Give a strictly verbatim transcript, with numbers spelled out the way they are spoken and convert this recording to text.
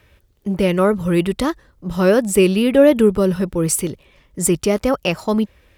ডেনৰ ভৰি দুটা ভয়ত জেলিৰ দৰে দুৰ্বল হৈ পৰিছিল যেতিয়া তেওঁ এশ মিটাৰ